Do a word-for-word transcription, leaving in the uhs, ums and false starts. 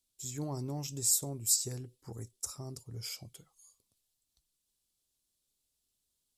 Illusion, un ange descend du ciel pour étreindre le chanteur.